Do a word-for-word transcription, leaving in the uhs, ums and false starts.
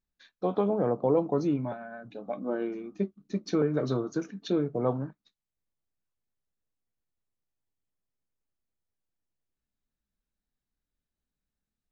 tôi tôi không hiểu là cầu lông có gì mà kiểu mọi người thích thích chơi dạo giờ rất thích chơi cầu lông ấy.